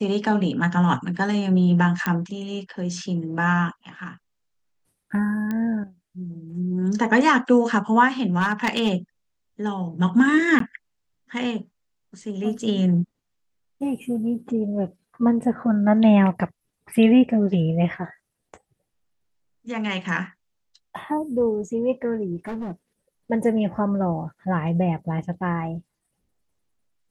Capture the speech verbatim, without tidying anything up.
ซีรีส์เกาหลีมาตลอดมันก็เลยยังมีบางคำที่เคยชินบ้างเนี่ยค่ะอ่าอืมแต่ก็อยากดูค่ะเพราะว่าเห็นว่าพระเอกหล่อมากๆพระเอกซีรีส์จีนเอกซีรีส์จีนแบบมันจะคนละแนวกับซีรีส์เกาหลีเลยค่ะยังไงคะถ้าดูซีรีส์เกาหลีก็แบบมันจะมีความหล่อหลายแบบหลายสไตล์